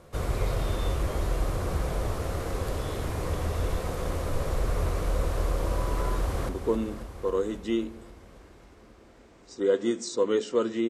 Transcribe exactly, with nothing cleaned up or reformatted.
Mukund पुरोहित जी, Shri Ajit Someshwar जी,